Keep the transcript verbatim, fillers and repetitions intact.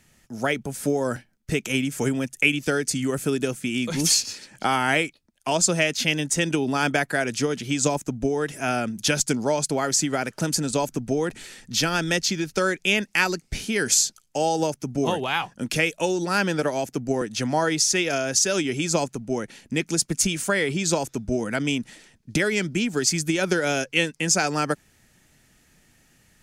right before pick eighty-four. He went eighty-third to your Philadelphia Eagles. All right. Also had Channing Tindall, linebacker out of Georgia. He's off the board. Um, Justin Ross, the wide receiver out of Clemson, is off the board. John Mechie the third and Alec Pierce, all off the board. Oh, wow. Okay, O-linemen that are off the board. Jamari uh, Sellier, he's off the board. Nicholas Petit-Frere, he's off the board. I mean, Darian Beavers, he's the other uh, in- inside linebacker.